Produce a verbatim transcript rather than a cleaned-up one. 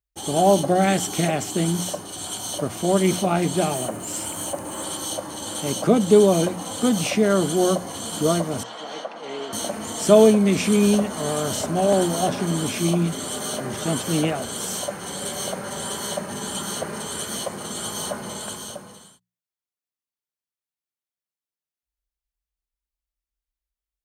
All brass castings for forty-five dollars. They could do a good share of work doing a, like a sewing machine or a small washing machine or something else.